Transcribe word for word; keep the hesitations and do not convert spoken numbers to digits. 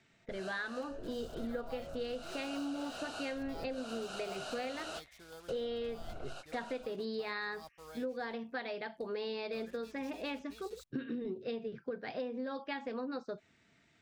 Vamos y, y lo que sí es que hay mucho aquí en, en Venezuela es cafeterías, lugares para ir a comer, entonces eso es como, eh, disculpa, es lo que hacemos nosotros